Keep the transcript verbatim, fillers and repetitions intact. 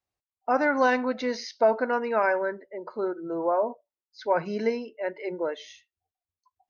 Other languages spoken on the island include Luo, Swahili and English.